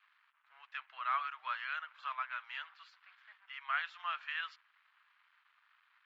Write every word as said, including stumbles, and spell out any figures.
com o temporal Uruguaiana, com os alagamentos, e mais uma vez